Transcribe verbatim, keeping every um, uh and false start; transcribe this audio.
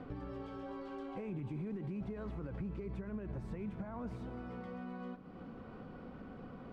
Hey, did you hear the details for the P K tournament at the Sage Palace?